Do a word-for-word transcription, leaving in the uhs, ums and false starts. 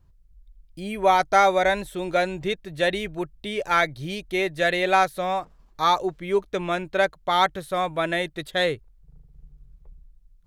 ई वातावरण सुगन्धित जड़ी बूटी आ घी के जरेलासँ आ उपयुक्त मन्त्रक पाठसँ बनैत छै।